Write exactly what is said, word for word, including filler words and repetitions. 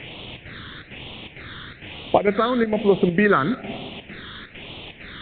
Pada tahun lima puluh sembilan,